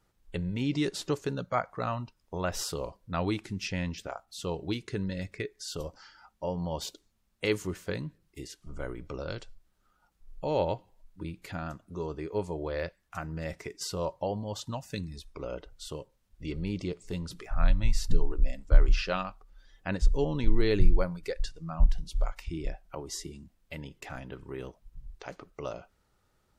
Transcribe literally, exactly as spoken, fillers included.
Immediate stuff in the background, less so. Now we can change that. So we can make it so almost everything is very blurred. Or we can go the other way and make it so almost nothing is blurred. So the immediate things behind me still remain very sharp. And it's only really when we get to the mountains back here are we seeing any kind of real type of blur.